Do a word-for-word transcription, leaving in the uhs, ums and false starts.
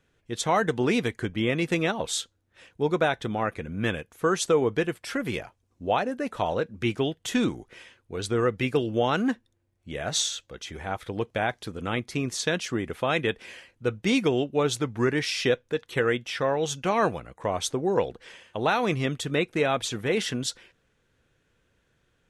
It's hard to believe it could be anything else. We'll go back to Mark in a minute. First, though, a bit of trivia. Why did they call it Beagle two? Was there a Beagle one? Yes, but you have to look back to the nineteenth century to find it. The Beagle was the British ship that carried Charles Darwin across the world, allowing him to make the observations